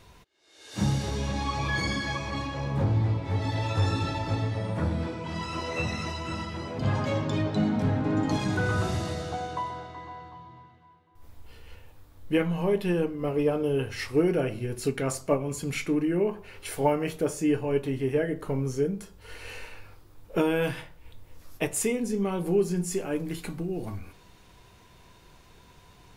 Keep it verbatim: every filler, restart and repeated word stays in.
Wir haben heute Marianne Schröder hier zu Gast bei uns im Studio. Ich freue mich, dass Sie heute hierher gekommen sind. Äh, erzählen Sie mal, wo sind Sie eigentlich geboren?